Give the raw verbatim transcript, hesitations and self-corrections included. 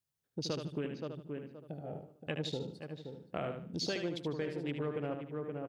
the subsequent subsequent uh, episodes. Uh, the segments were basically broken up, broken up